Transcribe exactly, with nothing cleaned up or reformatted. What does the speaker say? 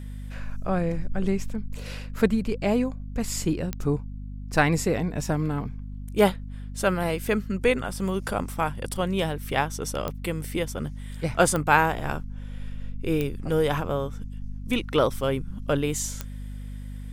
og, øh, og læse dem. Fordi det er jo baseret på tegneserien af samme navn. Ja, som er i femten bind, og som udkom fra, jeg tror, nioghalvfjerds og så op gennem firserne. Ja. Og som bare er øh, noget, jeg har været vildt glad for at læse.